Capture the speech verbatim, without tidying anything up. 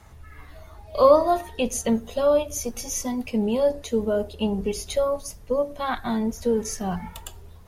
All of its employed citizens commute to work in Bristow, Sapulpa and Tulsa.